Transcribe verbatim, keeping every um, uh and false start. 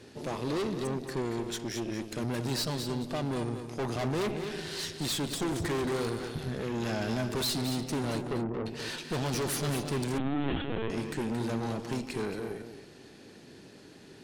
Parler, donc, euh, parce que j'ai quand même la décence de ne pas me programmer. Il se trouve que l'impossibilité dans laquelle Laurent Geoffrin était de venir et que nous avons appris que